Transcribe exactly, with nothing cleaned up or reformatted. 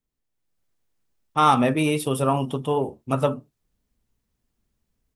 हाँ मैं भी यही सोच रहा हूँ तो तो मतलब